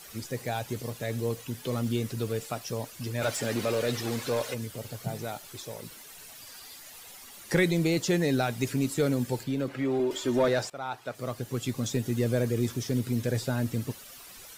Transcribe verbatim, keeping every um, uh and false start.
distecati e proteggo tutto l'ambiente dove faccio generazione di valore aggiunto e mi porto a casa i soldi. Credo invece nella definizione un pochino più, se vuoi, astratta, però che poi ci consente di avere delle discussioni più interessanti, un po'